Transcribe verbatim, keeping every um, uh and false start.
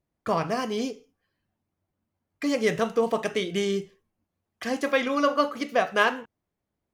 ก่อนหน้านี้ ก็ยังเห็นทำตัวปกติดี ใครจะไปรู้ล่ะว่าก็คิดแบบนั้น